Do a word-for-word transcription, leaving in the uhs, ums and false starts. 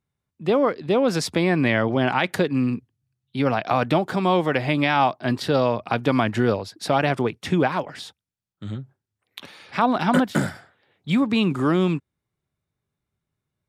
there were there was a span there when I couldn't. You were like, oh, don't come over to hang out until I've done my drills. So I'd have to wait two hours. Mm-hmm. How how much you were being groomed?